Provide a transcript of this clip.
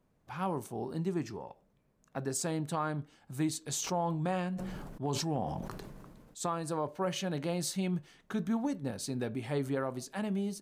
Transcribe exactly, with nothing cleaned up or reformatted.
powerful individual. At the same time, this strong man was wronged. Signs of oppression against him could be witnessed in the behavior of his enemies